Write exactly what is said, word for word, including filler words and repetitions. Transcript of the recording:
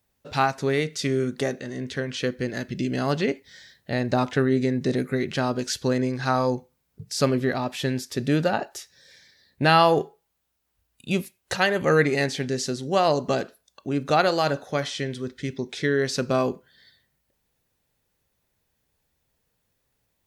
pathway to get an internship in epidemiology. And Doctor Regan did a great job explaining how some of your options to do that. Now, you've kind of already answered this as well, but we've got a lot of questions with people curious about